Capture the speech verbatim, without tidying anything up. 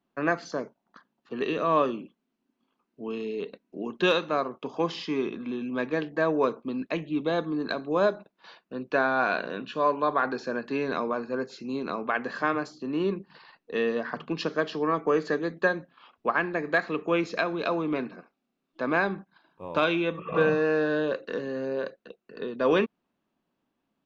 نفسك في ال إيه آي و... وتقدر تخش للمجال دوت من أي باب من الأبواب، أنت إن شاء الله بعد سنتين أو بعد ثلاث سنين أو بعد خمس سنين آه، هتكون شغال شغلانة كويسة جدا وعندك دخل كويس أوي أوي منها. تمام. اه طيب آه، آه، آه، لو انت